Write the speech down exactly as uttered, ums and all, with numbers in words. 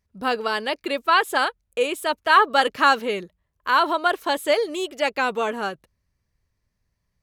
भगवानक कृपासँ एहि सप्ताह बरखा भेल। आब हमर फसिल नीक जकाँ बढ़त।